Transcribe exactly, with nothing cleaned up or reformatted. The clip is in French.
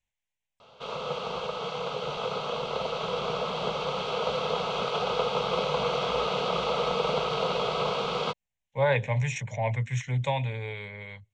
Ouais et puis en plus tu prends un peu plus le temps de